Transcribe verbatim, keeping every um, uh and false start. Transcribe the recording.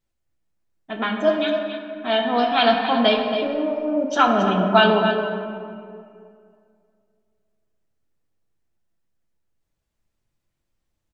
Đặt bán trước nhá. Hay là thôi, hay là hôm đấy cứ xong rồi mình qua luôn.